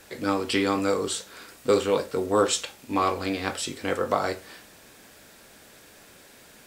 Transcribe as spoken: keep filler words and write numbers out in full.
technology on those. Those are like the worst modeling apps you can ever buy.